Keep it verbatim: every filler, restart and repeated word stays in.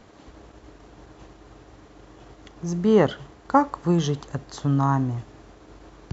сбер как выжить от цунами